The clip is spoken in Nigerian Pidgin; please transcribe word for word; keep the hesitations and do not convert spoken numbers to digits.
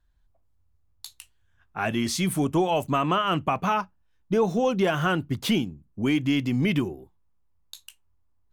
I dey see photo of mama and papa dey hold their hand pikin wey dey the middle.